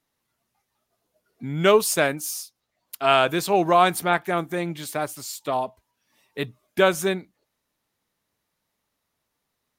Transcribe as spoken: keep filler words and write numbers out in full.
No sense. Uh, this whole Raw and SmackDown thing just has to stop. It doesn't